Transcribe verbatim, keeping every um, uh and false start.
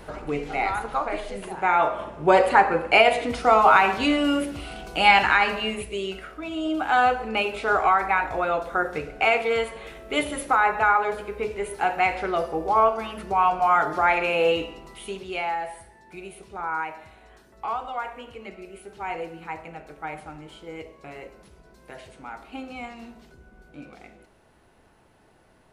with that. So questions about what type of edge control I use, and I use the Cream of Nature Argan Oil Perfect Edges. This is five dollars. You can pick this up at your local Walgreens, Walmart, Rite Aid, C V S, Beauty Supply. Although I think in the Beauty Supply they be hiking up the price on this shit, but that's just my opinion. Anyway.